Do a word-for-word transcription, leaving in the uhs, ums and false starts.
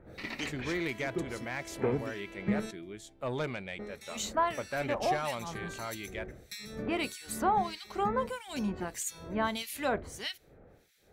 to really get to the maximum where you can get to is eliminate that dust. But then the challenge is how you get. Gerekiyorsa oyunu kuralına göre oynayacaksın. Yani flört zef